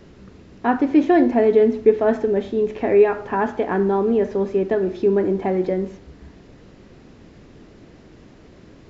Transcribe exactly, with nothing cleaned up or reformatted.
artificial intelligence refers to machines carrying out tasks that are normally associated with human intelligence